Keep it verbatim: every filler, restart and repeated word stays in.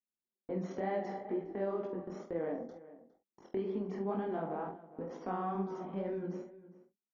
Instead, be filled with the Spirit, speaking to one another with psalms, hymns,